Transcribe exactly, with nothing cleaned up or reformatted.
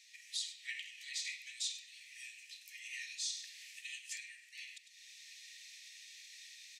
So I told my state Minnesota employee has an unfettered right